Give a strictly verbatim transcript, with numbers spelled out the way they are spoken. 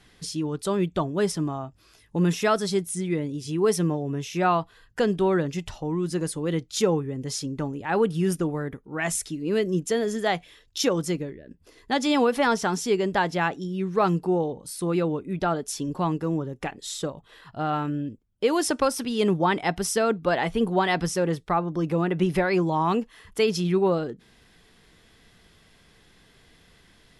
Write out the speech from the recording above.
我终于懂为什么我们需要这些资源，以及为什么我们需要更多人去投入这个所谓的救援的行动里。 I would use the word rescue， 因为你真的是在救这个人。那今天我会非常详细的跟大家一一 run 过所有我遇到的情况跟我的感受。嗯、um, It was supposed to be in one episode, but I think one episode is probably going to be very long. 这一集如果